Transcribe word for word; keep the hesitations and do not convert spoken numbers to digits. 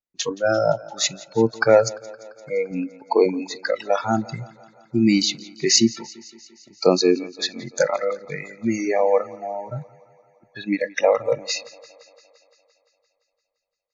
Nada, puse un podcast, eh, un poco de música relajante y me hice un tecito. Entonces me puse a meditar alrededor de media hora, una hora. Y pues mira que la verdad me sirve.